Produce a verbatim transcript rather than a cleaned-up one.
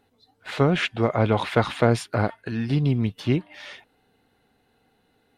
Foch doit alors faire face à l'inimitié.